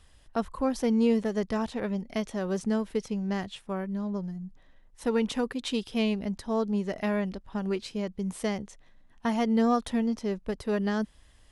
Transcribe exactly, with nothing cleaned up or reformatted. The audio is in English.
Of course I knew that the daughter of an Eta was no fitting match for a nobleman, so when Chokichi came and told me the errand upon which he had been sent, I had no alternative but to announce